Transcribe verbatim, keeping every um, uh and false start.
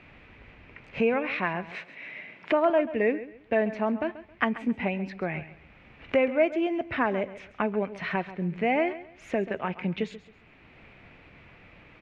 Here I have Barlow Blue, Burnt Umber and St Payne's Grey. They're ready in the palette. I want to have them there so that I can just